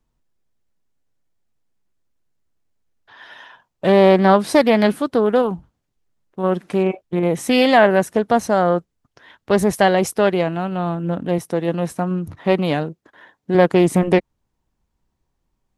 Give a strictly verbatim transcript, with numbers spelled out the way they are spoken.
Eh, no sería en el futuro, porque eh, sí, la verdad es que el pasado, pues está la historia, ¿no? No, no, la historia no es tan genial. La que dicen de